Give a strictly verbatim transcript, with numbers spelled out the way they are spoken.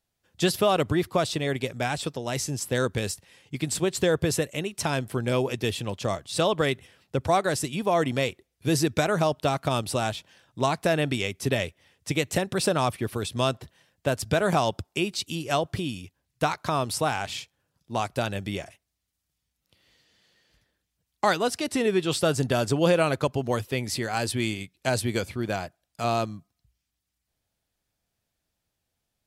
Just fill out a brief questionnaire to get matched with a licensed therapist. You can switch therapists at any time for no additional charge. Celebrate the progress that you've already made. Visit betterhelp.com slash LockedOnNBA today to get ten percent off your first month. That's BetterHelp, H E L P dot com slash LockedOnNBA. All right, let's get to individual studs and duds, and we'll hit on a couple more things here as we as we go through that. Um,